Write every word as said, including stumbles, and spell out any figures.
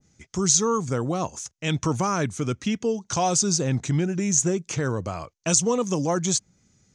preserve their wealth, and provide for the people, causes, and communities they care about. As one of the largest